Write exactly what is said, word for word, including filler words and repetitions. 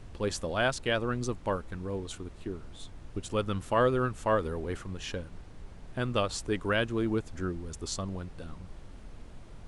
placed the last gatherings of bark and rose for the cures, which led them farther and farther away from the shed, and thus they gradually withdrew as the sun went down.